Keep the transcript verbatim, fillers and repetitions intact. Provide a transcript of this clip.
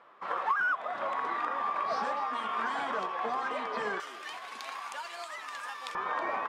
sixty-three to forty-two.